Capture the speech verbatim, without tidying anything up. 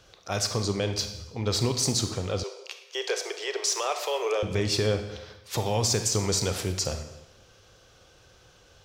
als Konsument, um das nutzen zu können? Also geht das mit jedem Smartphone oder welche Voraussetzungen müssen erfüllt sein?